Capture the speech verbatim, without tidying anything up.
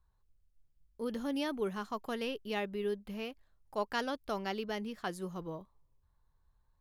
উধনীয়া বুঢ়াসকলে ইয়াৰ বিৰুদ্ধে কঁকালত টঙালি বান্ধি সাজু হ'ব।